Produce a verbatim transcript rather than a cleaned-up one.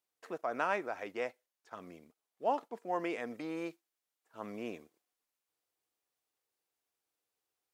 Tlifanai v'hayeh tamim. Walk before me and be tamim.